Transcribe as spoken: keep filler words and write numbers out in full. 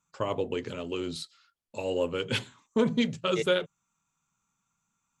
probably going to lose all of it when he does it, that.